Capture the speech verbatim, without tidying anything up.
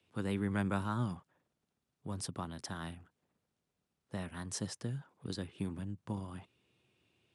Will they remember how, once upon a time, their ancestor was a human boy?